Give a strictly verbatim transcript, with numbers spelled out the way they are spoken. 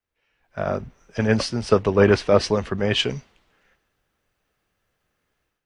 Uh, an instance of the latest vessel information.